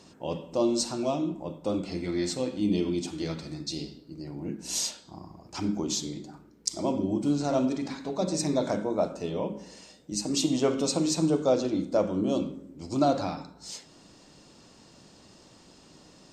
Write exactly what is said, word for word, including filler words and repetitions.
어떤 상황, 어떤 배경에서 이 내용이 전개가 되는지 이 내용을 어, 담고 있습니다. 아마 모든 사람들이 다 똑같이 생각할 것 같아요. 이 삼십이 절부터 삼십삼 절까지를 읽다 보면 누구나 다